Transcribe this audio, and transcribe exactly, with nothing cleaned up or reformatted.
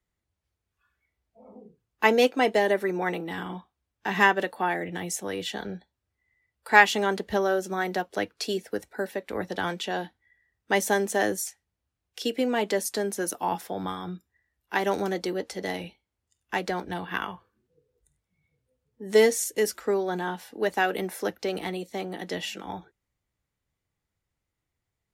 I make my bed every morning now, a habit acquired in isolation. Crashing onto pillows lined up like teeth with perfect orthodontia, my son says, "Keeping my distance is awful, Mom. I don't want to do it today. I don't know how." This is cruel enough without inflicting anything additional.